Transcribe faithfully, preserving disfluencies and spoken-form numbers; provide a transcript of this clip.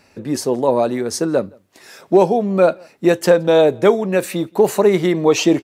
النبي صلى الله عليه وسلم وهم يتمادون في كفرهم وشركهم